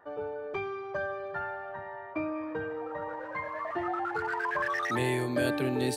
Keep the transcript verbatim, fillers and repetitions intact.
Meio metro nesse